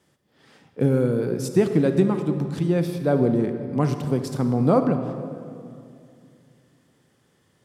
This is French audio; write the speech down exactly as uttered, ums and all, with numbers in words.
Euh, c'est-à-dire que la démarche de Boukrief, là où elle est, moi je trouve extrêmement noble,